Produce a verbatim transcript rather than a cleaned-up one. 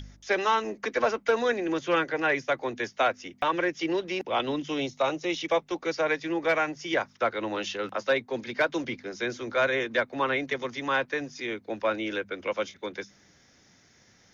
semna în câteva săptămâni în măsura în care n-a existat contestații. Am reținut din anunțul instanței și faptul că s-a reținut garanția, dacă nu mă înșel. Asta e complicat un pic, în sensul în care de acum înainte vor fi mai atenți companiile pentru a face contestații.